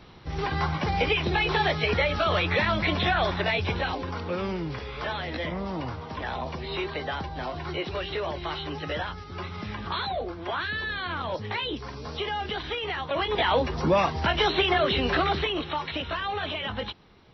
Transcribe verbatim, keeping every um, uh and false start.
Is it Fatality, Dave Bowie? Ground control to Major Tom? Boom. No, is it? Oh. No, stupid that. No, it's much too old-fashioned to be that. Oh, wow! Hey, do you know I've just seen out the window? What? I've just seen Ocean Colour sing Foxy Fowler get up a...